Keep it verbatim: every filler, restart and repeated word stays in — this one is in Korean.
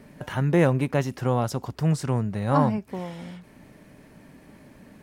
담배 연기까지 들어와서 고통스러운데요. 아이고.